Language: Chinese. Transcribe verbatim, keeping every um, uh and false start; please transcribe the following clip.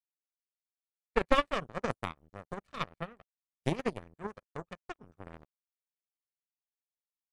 这张建国的嗓子都颤声了，离得眼珠子都快瞪出来了。